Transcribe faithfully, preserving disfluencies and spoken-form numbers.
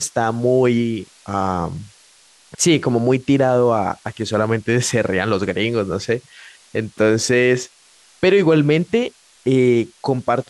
está muy, ah, sí, como muy tirado a, a que solamente se rían los gringos, no sé. Entonces, pero igualmente eh, comparto